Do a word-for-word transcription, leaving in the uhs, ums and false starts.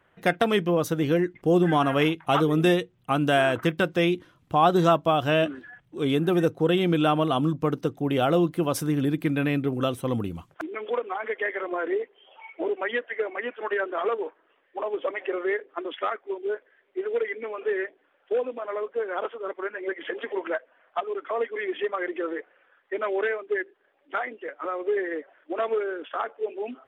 கட்டமைப்பு வசதிகள் போதுமானவை, அது வந்து அந்த திட்டத்தை பாதுகாப்பாக எந்தவித குறையும் இல்லாமல் அமல்படுத்தக்கூடிய அளவுக்கு வசதிகள் இருக்கின்றன என்று உங்களால் சொல்ல முடியுமா? இன்னும் கூட நாங்க கேட்கிற மாதிரி ஒரு மையத்துக்கு மையத்தினுடைய அந்த அளவு உணவு சமைக்கிறது அந்த ஸ்டாக் வந்து இது கூட இன்னும் வந்து போதுமான அளவுக்கு அரசு தரப்புல எங்களுக்கு செஞ்சு கொடுக்கல. அது ஒரு கவலைக்குரிய விஷயமாக இருக்கிறது. ஏன்னா ஒரே வந்து ஜாயிண்ட், அதாவது உணவு ஸ்டாக் ரூமும்